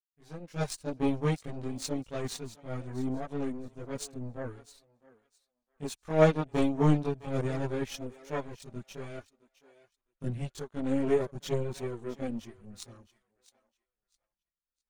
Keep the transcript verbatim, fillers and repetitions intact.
His interest had been weakened in some places by the remodelling of the western boroughs. His pride had been wounded by the elevation of Trevor to the chair, and he took an early opportunity of revenging himself.